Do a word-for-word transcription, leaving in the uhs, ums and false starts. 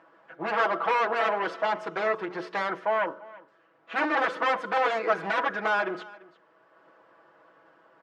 We have a call, we have a responsibility to stand firm. Human responsibility is never denied in Scripture.